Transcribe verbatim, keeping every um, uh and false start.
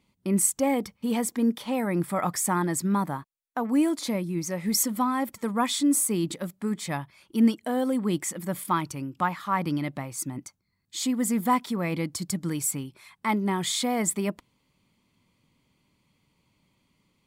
Instead, he has been caring for Oksana's mother, a wheelchair user who survived the Russian siege of Bucha in the early weeks of the fighting by hiding in a basement. She was evacuated to Tbilisi and now shares the apartment